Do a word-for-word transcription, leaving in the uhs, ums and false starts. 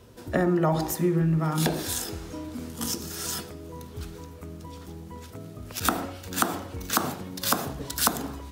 ähm, Lauchzwiebeln waren.